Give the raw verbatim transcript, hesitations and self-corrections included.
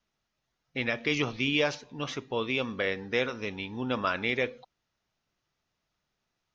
En aquellos días no se podían vender de ninguna manera